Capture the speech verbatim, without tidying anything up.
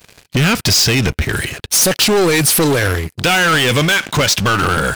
You have to say the period. Sexual aids for Larry. Diary of a MapQuest murderer.